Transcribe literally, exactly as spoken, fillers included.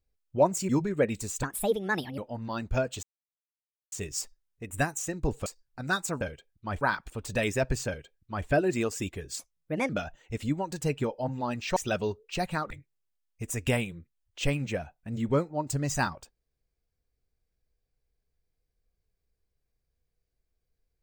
Once you, you'll be ready to start saving money on your online purchases. It's that simple, folks. And that's a road, my wrap for today's episode, my fellow deal seekers. Remember, if you want to take your online shop level, check out. It's a game changer, and you won't want to miss out.